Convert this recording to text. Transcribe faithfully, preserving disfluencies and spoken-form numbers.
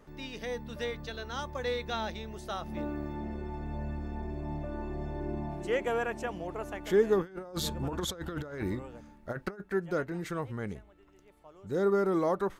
है तुझे चलना पडेगा ही मुसाफिर. चे गुवेराच्या motorcycle Che Guevara's motorcycle diary attracted the attention of many. There were a lot of